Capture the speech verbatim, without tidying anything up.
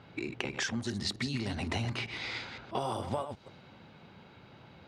Ik kijk soms in de spiegel en ik denk... Oh, wat...